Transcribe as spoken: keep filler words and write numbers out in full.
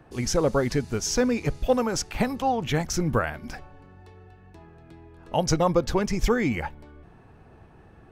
celebrated the semi-eponymous Kendall Jackson brand. On to number twenty-three.